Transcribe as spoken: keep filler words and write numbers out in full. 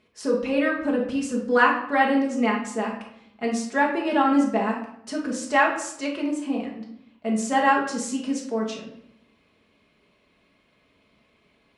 So Peter put a piece of black bread in his knapsack, and strapping it on his back, took a stout stick in his hand, and set out to seek his fortune.